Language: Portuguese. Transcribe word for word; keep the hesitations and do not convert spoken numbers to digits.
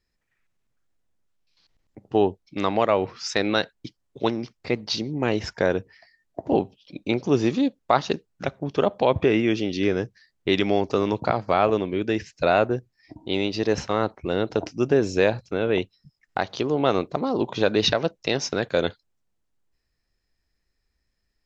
Pô, na moral, cena icônica demais, cara. Pô, inclusive parte da cultura pop aí hoje em dia, né? Ele montando no cavalo no meio da estrada, indo em direção a Atlanta, tudo deserto, né, velho? Aquilo, mano, tá maluco, já deixava tenso, né, cara?